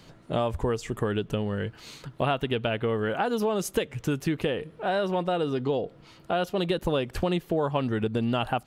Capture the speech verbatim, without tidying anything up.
Oh, of course, record it. Don't worry. I'll have to get back over it. I just want to stick to the two K. I just want that as a goal. I just want to get to like twenty-four hundred and then not have